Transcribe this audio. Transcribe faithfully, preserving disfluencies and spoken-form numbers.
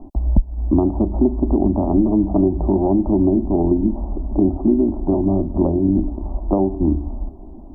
Man verpflichtete unter anderem von den Toronto Maple Leafs den Flügelstürmer Blaine Stoughton.